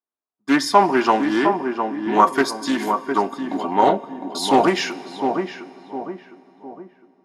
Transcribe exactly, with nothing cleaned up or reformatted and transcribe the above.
Décembre et janvier, Décembre et janvier mois festifs, donc gourmands, sont riches, sont riches, sont riches.